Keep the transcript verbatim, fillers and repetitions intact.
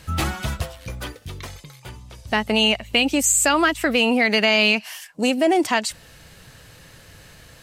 Bethany, thank you so much for being here today. We've been in touch